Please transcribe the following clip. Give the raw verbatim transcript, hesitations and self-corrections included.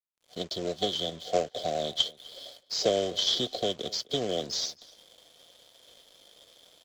into revision for college, so she could experience